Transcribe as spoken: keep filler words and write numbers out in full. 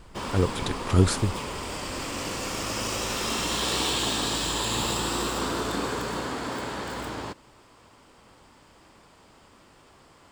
I looked at it closely.